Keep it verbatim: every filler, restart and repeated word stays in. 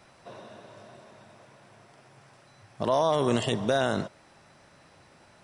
رواه ابن حبان